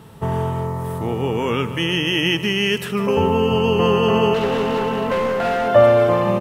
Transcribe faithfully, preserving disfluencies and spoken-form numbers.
Voll mit dit Lob